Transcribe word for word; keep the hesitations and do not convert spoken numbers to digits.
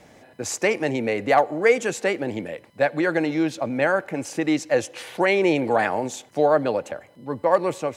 The statement he made, the outrageous statement he made, that we are going to use American cities as training grounds for our military, regardless of